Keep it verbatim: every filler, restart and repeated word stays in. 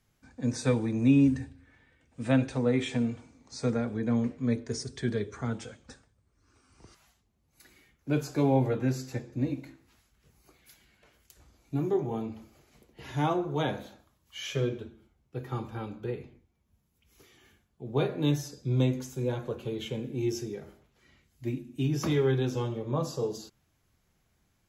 And so we need ventilation so that we don't make this a two-day project. Let's go over this technique. Number one, how wet should the compound be? Wetness makes the application easier. The easier it is on your muscles,